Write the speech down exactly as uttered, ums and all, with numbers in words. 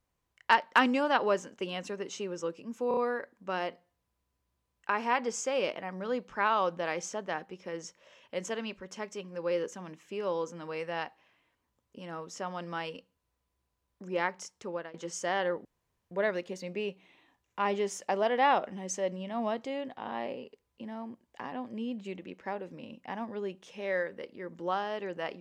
I, I know that wasn't the answer that she was looking for, but I had to say it, and I'm really proud that I said that, because instead of me protecting the way that someone feels and the way that, you know, someone might react to what I just said or whatever the case may be, I just, I let it out, and I said, you know what, dude, I, you know, I don't need you to be proud of me. I don't really care that you're blood or that